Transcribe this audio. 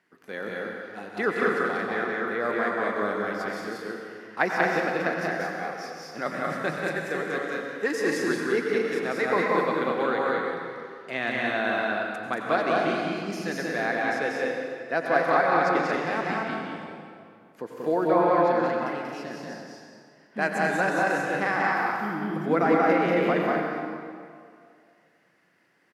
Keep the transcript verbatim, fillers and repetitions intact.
There, uh, dear friends of mine, they are my brother and my sister. I sent them a text about this. You know, this is ridiculous. Now, they both live up in Oregon. And uh, my buddy, he, he sent it back. He said, that's why I always get a Happy Meal for four dollars and nineteen cents. That's less than half of what I pay if I buy